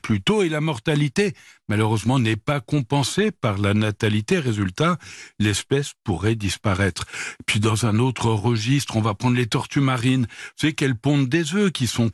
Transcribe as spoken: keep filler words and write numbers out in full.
plus tôt et la mortalité, malheureusement, n'est pas compensée par la natalité. Résultat, l'espèce pourrait disparaître. Puis dans un autre registre, on va prendre les tortues marines. Vous savez qu'elles pondent des œufs qui sont